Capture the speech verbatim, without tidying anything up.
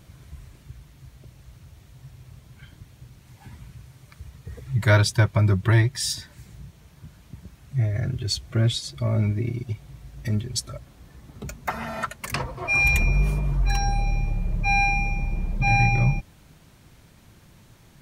You gotta step on the brakes and just press on the engine start. There you go.